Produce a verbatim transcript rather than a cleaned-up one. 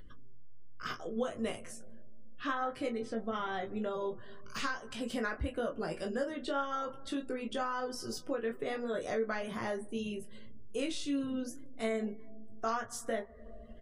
what next? How can they survive? You know, how can, can I pick up like another job, two, three jobs to support their family? Like everybody has these issues and thoughts that